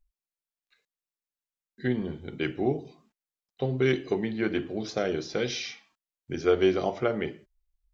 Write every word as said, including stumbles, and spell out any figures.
Une des bourres, tombée au milieu des broussailles sèches, les avait enflammés.